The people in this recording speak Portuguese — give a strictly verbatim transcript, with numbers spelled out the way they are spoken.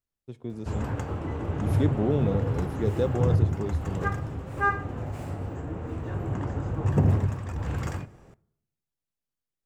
essas coisas assim. E fiquei bom, né? Eu fiquei até bom nessas coisas também.